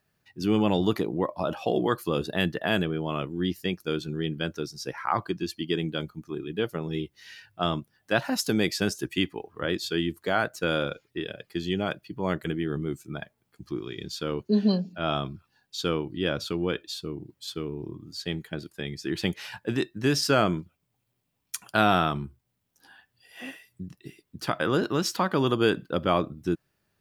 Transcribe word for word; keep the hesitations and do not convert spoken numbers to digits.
is we want to look at, wor- at whole workflows end to end, and we want to rethink those and reinvent those and say, how could this be getting done completely differently? Um, that has to make sense to people, right? So you've got to, yeah, because you're not, people aren't going to be removed from that completely. And so, mm-hmm. um, so yeah, so what, so, so the same kinds of things that you're saying. This, um, um, t- let, let's talk a little bit about the